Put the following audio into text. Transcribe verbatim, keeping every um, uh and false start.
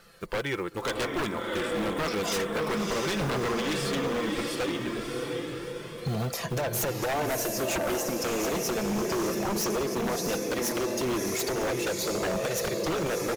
парировать, ну как я понял, то есть у меня тоже это такое направление, у которого есть сильные представители. Mm-hmm. Да, кстати, давай на всякий случай поясним тоже зрителям, но ты уже в курсе, зритель может нет, прескриптивизм, что мы вообще обсуждаем? Прескриптивизм — это